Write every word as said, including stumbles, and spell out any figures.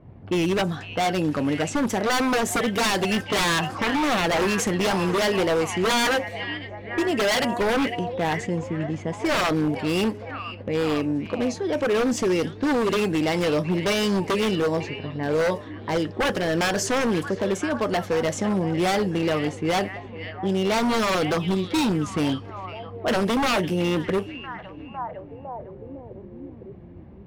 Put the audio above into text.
que íbamos a estar en comunicación charlando acerca de esta jornada. Hoy es el Día Mundial de la Obesidad. Tiene que ver con esta sensibilización que eh, comenzó ya por el once de octubre del año dos mil veinte, luego se trasladó al cuatro de marzo y fue establecido por la Federación Mundial de la Obesidad en el año dos mil quince. Bueno, un tema que... Pre-